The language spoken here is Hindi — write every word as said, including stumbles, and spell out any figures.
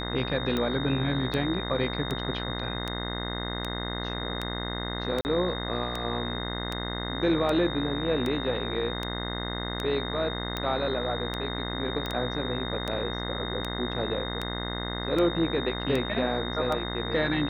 एक है दिलवाले दुल्हनिया ले जाएंगे और एक है कुछ कुछ होता है। अच्छा चलो दिलवाले दुल्हनिया ले जाएंगे पे एक बार ताला लगा देते क्योंकि मेरे को आंसर नहीं पता है इसका अगर पूछा जाए तो। चलो ठीक है देखते हैं क्या आंसर है कि कह रहे हैं